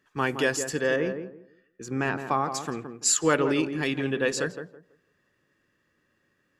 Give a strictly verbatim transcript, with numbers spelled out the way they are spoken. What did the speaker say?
My guest today is Matt Fox from Sweat Elite. How you doing today, sir?